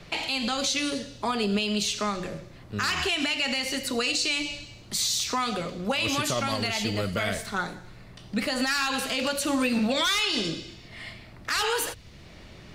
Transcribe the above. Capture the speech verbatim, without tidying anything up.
And those shoes only made me stronger. Mm. I came back at that situation stronger, way oh, more stronger than I did the first back. time. Because now I was able to rewind. I was